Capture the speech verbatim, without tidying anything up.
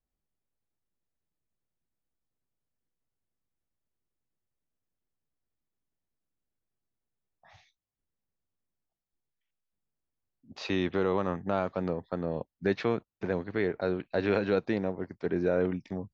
Sí, pero bueno, nada, cuando, cuando, de hecho, te tengo que pedir ayu- ayuda yo a ti, ¿no? Porque tú eres ya de último.